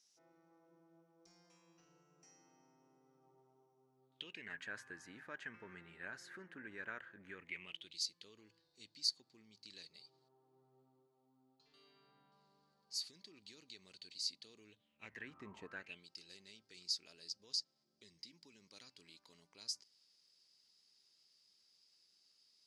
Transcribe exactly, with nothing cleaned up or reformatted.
Tot în această zi facem pomenirea Sfântului Ierarh Gheorghe Mărturisitorul, episcopul Mitilenei. Sfântul Gheorghe Mărturisitorul a trăit în cetatea Mitilenei, pe insula Lesbos, în timpul împăratului iconoclast